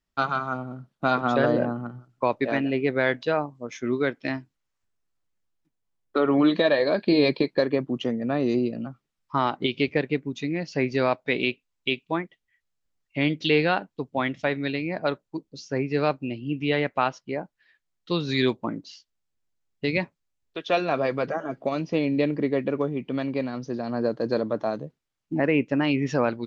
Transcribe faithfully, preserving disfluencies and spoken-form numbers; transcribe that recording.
हाँ हाँ हाँ हाँ हाँ तो हाँ भाई, चल, हाँ हाँ हाँ, कॉपी याद पेन है। लेके बैठ जा और शुरू करते हैं। तो रूल क्या रहेगा कि एक एक करके पूछेंगे ना, यही है ना? हाँ, एक एक करके पूछेंगे, सही जवाब पे एक एक पॉइंट। हिंट लेगा तो पॉइंट फाइव मिलेंगे, और कु- सही जवाब नहीं दिया या पास किया तो जीरो पॉइंट्स। ठीक है। तो चल ना भाई, बता ना कौन से इंडियन क्रिकेटर को हिटमैन के नाम से जाना जाता है, जरा बता दे। अरे इतना इजी सवाल